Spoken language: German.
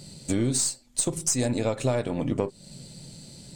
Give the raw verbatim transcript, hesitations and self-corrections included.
Nervös zupft sie an ihrer Kleidung und über